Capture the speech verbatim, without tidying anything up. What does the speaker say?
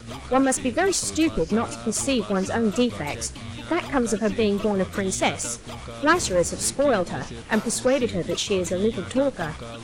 One must be very stupid not to perceive one's own defects. That comes of her being born a princess. Flatterers have spoiled her, and persuaded her that she is a little talker.